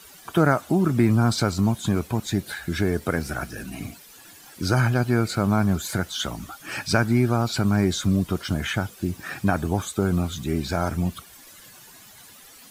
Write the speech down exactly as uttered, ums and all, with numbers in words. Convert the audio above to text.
ktorá urbi nás sa zmocnil pocit, že je prezradený. Zahľadil sa na ňu srdcom, zadíval sa na jej smútočné šaty, na dôstojnosť jej zármutku.